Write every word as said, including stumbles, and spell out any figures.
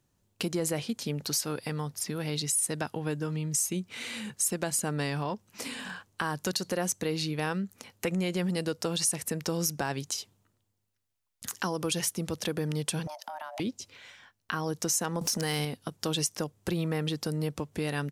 keď ja zachytím tú svoju emóciu, hej, že seba uvedomím si, seba samého a to, čo teraz prežívam, tak nejdem hneď do toho, že sa chcem toho zbaviť. Alebo že s tým potrebujem niečo hneď urobiť. Ale to samotné, to, že si to príjmem, že to nepopieram,